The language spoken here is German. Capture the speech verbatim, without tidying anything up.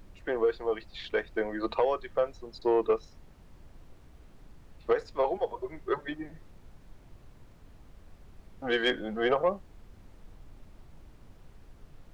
spielen war ich immer richtig schlecht. Irgendwie so Tower Defense und so, das... Ich weiß nicht warum, aber irgendwie... Wie, wie, wie nochmal?